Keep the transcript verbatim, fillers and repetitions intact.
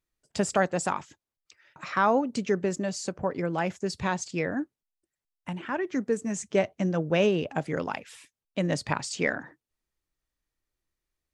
to start this off, how did your business support your life this past year? And how did your business get in the way of your life in this past year?